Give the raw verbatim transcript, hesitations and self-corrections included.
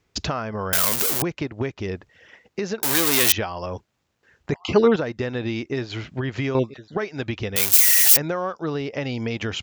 time around, Wicked Wicked isn't really a giallo. The killer's identity is revealed right in the beginning, and there aren't really any major